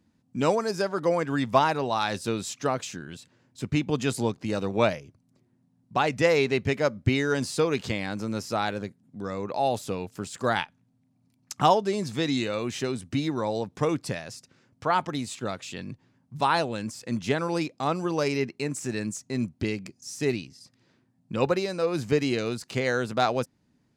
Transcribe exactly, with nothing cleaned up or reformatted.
No one is ever going to revitalize those structures, so people just look the other way. By day, they pick up beer and soda cans on the side of the road also for scrap. Haldane's video shows B-roll of protest, property destruction, violence, and generally unrelated incidents in big cities. Nobody in those videos cares about what's